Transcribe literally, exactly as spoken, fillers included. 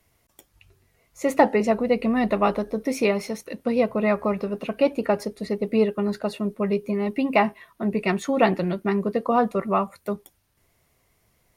Sestap ei saa kuidagi mööda vaadata tõsiasjast, et Põhja-Korea korduvad raketikatsetused ja piirkonnas kasvanud poliitiline pinge on pigem suurendanud mängude kohal turvaohtu.